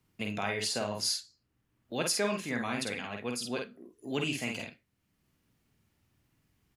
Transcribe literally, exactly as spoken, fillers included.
by yourselves. What's going through your minds right now? Like, what's what? What are you thinking?